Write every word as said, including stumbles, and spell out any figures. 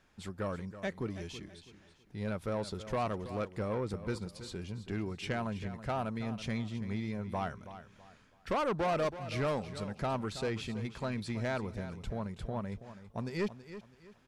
regarding equity issues. The N F L says Trotter was let go as a business decision due to a challenging economy and changing media environment. Trotter brought up Jones in a conversation he claims he had with him in twenty twenty on the issue